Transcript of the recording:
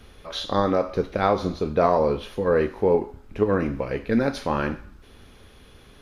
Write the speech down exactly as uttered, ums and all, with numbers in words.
on up to thousands of dollars for a, quote, touring bike, and that's fine.